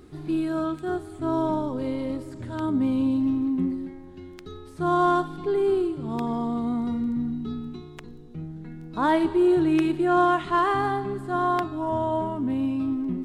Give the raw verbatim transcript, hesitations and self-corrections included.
Feel the thaw is coming softly on. I believe your hands are warming